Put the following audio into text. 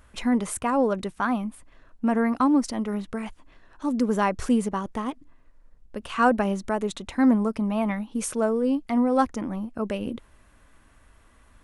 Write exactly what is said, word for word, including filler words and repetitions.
turned a scowl of defiance, muttering almost under his breath, "I'll do as I please about that." But cowed by his brother's determined look and manner, he slowly and reluctantly obeyed.